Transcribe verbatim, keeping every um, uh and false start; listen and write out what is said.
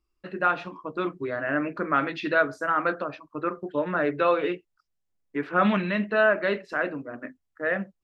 ده عشان خاطركم، يعني انا ممكن ما اعملش ده بس انا عملته عشان خاطركم، فهم هيبداوا ايه، يفهموا ان انت جاي تساعدهم يعني، فاهم؟